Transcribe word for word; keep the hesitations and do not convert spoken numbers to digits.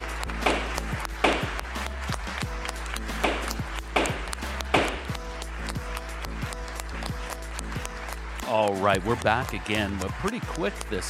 All right, we're back again. We're pretty quick this